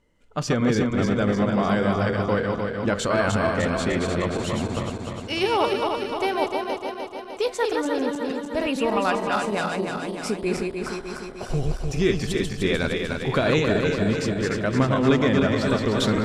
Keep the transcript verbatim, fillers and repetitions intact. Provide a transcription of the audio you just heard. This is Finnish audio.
Asia mietitään, mitä me varmaan ajetaan tähän koko jakso ajan oikein siinä lopussa. Joo, joo, Teemu, Teemu, Teemu. Tiedätkö sä tämmöisen perisuomalaisen asian sipisi? Tietysti tiedän. Kuka ei tiedä, miksi virkaat? Mä oon legenda.